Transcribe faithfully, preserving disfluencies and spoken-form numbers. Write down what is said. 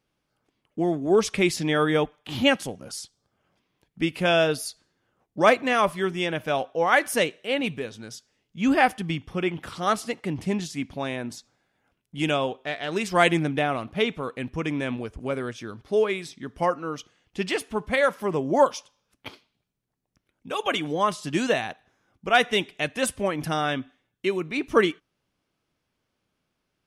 Or worst case scenario, cancel this. Because right now, if you're the N F L, or I'd say any business, you have to be putting constant contingency plans, you know, at least writing them down on paper and putting them with whether it's your employees, your partners, to just prepare for the worst. Nobody wants to do that, but I think at this point in time, it would be pretty